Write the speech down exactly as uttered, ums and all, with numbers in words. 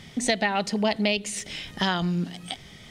about what makes um,